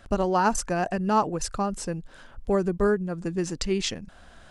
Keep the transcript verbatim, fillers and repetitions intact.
but Alaska and not Wisconsin bore the burden of the visitation.